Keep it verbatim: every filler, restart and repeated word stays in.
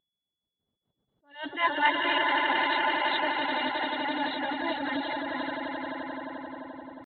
Por otra parte,